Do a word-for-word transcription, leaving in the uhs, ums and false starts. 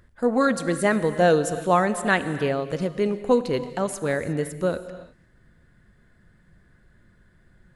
Her words resembled those of Florence Nightingale that have been quoted elsewhere in this book.